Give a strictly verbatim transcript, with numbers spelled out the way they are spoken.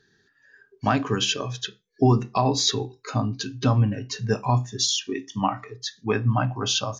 Microsoft would also come to dominate the Office suite market with Microsoft